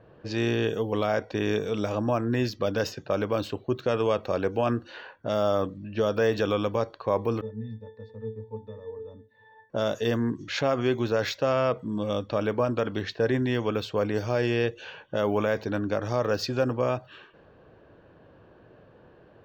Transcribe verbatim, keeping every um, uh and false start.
ولایت لغمان نیز به دست طالبان سقوط کرد و طالبان جاده جلال آباد کابل را نیز در تصرف خود درآوردند. امشب گذشته طالبان در بیشترین ولسوالی های ولایت ننگرهار رسیدند و